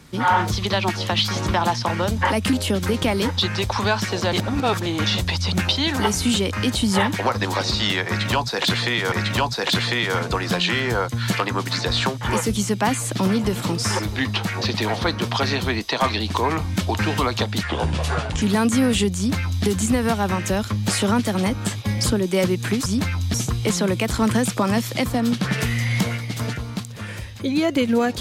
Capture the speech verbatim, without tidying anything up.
Un petit village antifasciste vers la Sorbonne. La culture décalée. J'ai découvert ces allées immeubles et j'ai pété une pile. Les sujets étudiants. Pour moi, la démocratie étudiante, elle se fait euh, étudiante, elle se fait euh, dans les A G, euh, dans les mobilisations. Et ce qui se passe en Île-de-France. Le but, c'était en fait de préserver les terres agricoles autour de la capitale. Du lundi au jeudi, de dix-neuf heures à vingt heures, sur Internet, sur le D A B plus, et sur le quatre-vingt-treize virgule neuf F M. Il y a des lois